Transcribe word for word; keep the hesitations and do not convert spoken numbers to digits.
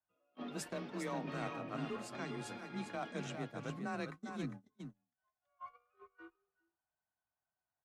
Występują Beata Bandurska, Józef Nika, Elżbieta Bednarek i inni.